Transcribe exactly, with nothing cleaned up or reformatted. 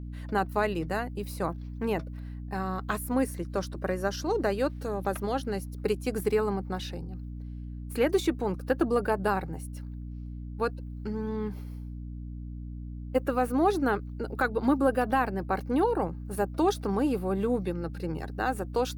на отвали, да, и все. Нет. Осмыслить то, что произошло, дает возможность прийти к зрелым отношениям. Следующий пункт – это благодарность. Вот это возможно, как бы мы благодарны партнеру за то, что мы его любим, например, да, за то, что